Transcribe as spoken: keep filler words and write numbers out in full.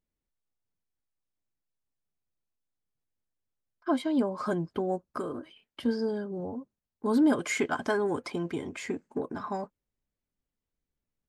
它好像有很多个诶，就是我我是没有去啦，但是我听别人去过，然后